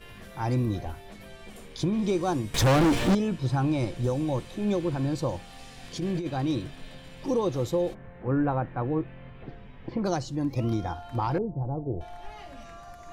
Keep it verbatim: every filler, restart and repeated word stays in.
아닙니다. 김계관 전 일 부상에 영어 통역을 하면서 김계관이 끌어져서 올라갔다고 생각하시면 됩니다. 말을 잘하고